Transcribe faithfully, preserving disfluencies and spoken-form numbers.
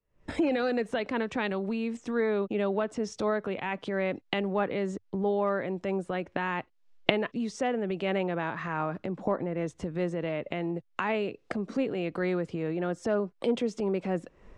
you know, and it's like kind of trying to weave through, you know, what's historically accurate and what is lore and things like that. And you said in the beginning about how important it is to visit it. And I completely agree with you. You know, it's so interesting because